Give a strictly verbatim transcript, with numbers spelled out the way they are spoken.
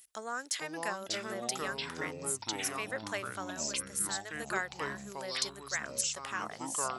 A long time ago there lived a young prince, whose favorite playfellow was the son of the gardener who lived in the grounds of the palace.